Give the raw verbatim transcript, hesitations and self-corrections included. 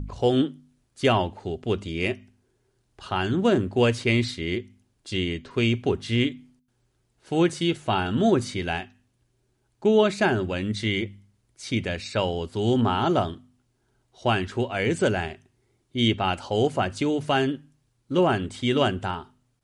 空，叫苦不迭。盘问郭谦时，只推不知。夫妻反目起来，郭善闻之，气得手足麻冷，唤出儿子来，一把头发揪翻，乱踢乱打。